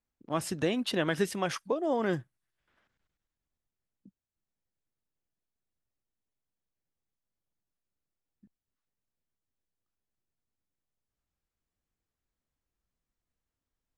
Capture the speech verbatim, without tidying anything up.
Um acidente, né? Mas ele se machucou não, né?